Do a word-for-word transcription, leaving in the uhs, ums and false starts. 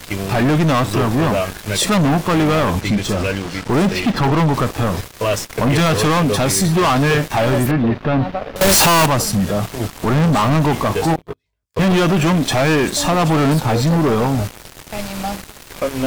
달력이 나왔더라고요. 시간 너무 빨리 가요, 진짜. 올해는 특히 더 그런 것 같아요. 언제나처럼 잘 쓰지도 않을 다이어리를 일단 사와봤습니다. 올해는 망한 것 같고, 내년이라도 좀 잘 살아보려는 다짐으로요.